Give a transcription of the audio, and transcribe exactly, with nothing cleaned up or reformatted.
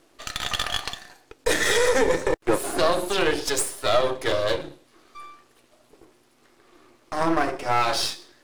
Seltzer is just so good. Oh my gosh.